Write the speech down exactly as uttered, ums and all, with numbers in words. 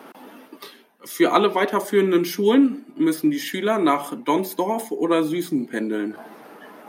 Für alle weiterführenden Schulen müssen die Schüler nach Donsdorf oder Süßen pendeln.